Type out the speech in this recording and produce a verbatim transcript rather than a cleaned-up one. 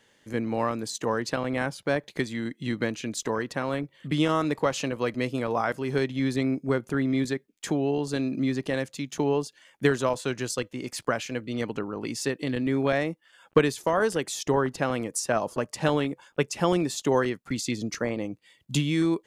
even more on the storytelling aspect, because you you mentioned storytelling beyond the question of like making a livelihood using Web three music tools and music N F T tools. There's also just like the expression of being able to release it in a new way. But as far as like storytelling itself, like telling like telling the story of preseason training, do you